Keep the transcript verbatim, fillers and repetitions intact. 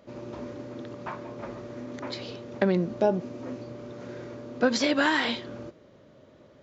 I mean, Bub. Bub, say bye.